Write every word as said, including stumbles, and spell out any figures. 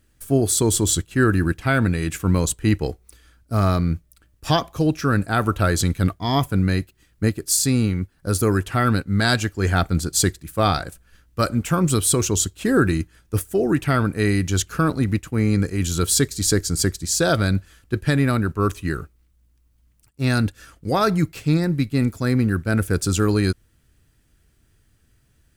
full Social Security retirement age for most people. Um, pop culture and advertising can often make make it seem as though retirement magically happens at sixty-five. But in terms of Social Security, the full retirement age is currently between the ages of sixty-six and sixty-seven, depending on your birth year. And while you can begin claiming your benefits as early as